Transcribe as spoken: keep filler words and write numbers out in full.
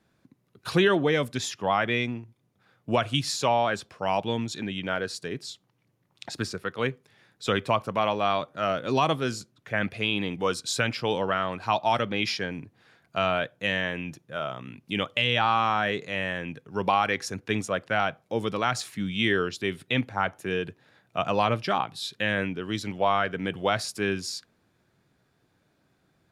clear way of describing what he saw as problems in the United States specifically. So he talked about a lot, uh, a lot of his campaigning was central around how automation uh, and, um, you know, A I and robotics and things like that over the last few years, they've impacted uh, a lot of jobs. And the reason why the Midwest is